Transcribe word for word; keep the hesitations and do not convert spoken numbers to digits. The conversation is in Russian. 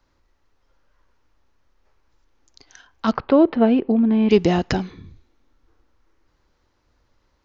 А кто твои умные ребята?